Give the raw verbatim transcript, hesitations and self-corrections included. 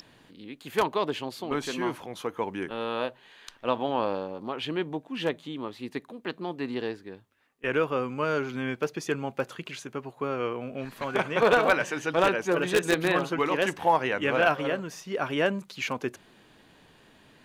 qui fait encore des chansons. Monsieur actuellement. François Corbier. Euh, alors bon, euh, moi j'aimais beaucoup Jackie, moi, parce qu'il était complètement déliré, ce gars. Et alors, euh, moi, je n'aimais pas spécialement Patrick, je sais pas pourquoi euh, on, on me fait en dernier. Voilà, c'est le seul voilà, qui reste. Voilà, c'est obligé de l'aimer. Ou alors tu prends Ariane. Il y avait voilà. Ariane aussi, Ariane qui chantait